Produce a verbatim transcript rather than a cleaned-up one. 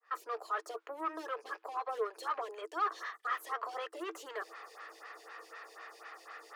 आफ्नो खर्च पूर्ण रूपमा कभर हुन्छ भन्ने त आशा गरेकै थिइन।